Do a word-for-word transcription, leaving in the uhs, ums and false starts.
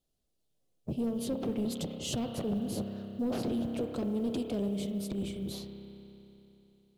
He also produced short films, mostly through community television stations.